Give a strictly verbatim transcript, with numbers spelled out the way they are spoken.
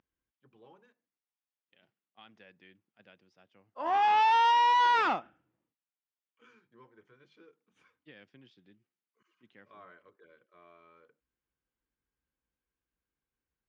You're blowing it? Yeah. I'm dead, dude. I died to a satchel. Oh! You want me to finish it? Yeah, finish it, dude. Be careful. Alright, okay. Uh...